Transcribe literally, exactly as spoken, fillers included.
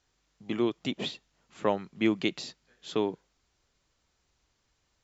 below tips from Bill-Gates so